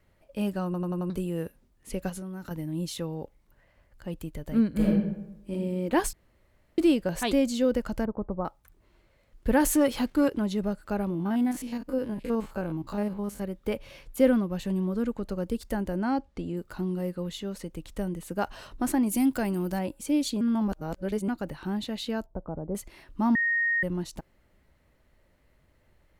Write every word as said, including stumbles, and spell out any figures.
映画をっていう生活の中での印象を書いていただいて、うんうんえー、ラストジュディがステージ上で語る言葉、はい、プラスひゃくの呪縛からもマイナスひゃくの恐怖からも解放されてゼロの場所に戻ることができたんだなっていう考えが押し寄せてきたんですが、まさに前回のお題精神のまたアドレスの中で反射し合ったからです。まんま出ました。